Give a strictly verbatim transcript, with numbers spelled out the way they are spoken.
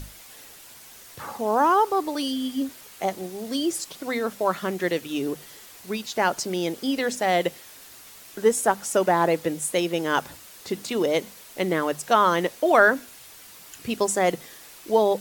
probably at least three or four hundred of you reached out to me and either said, this sucks so bad, I've been saving up to do it, and now it's gone. Or people said, well,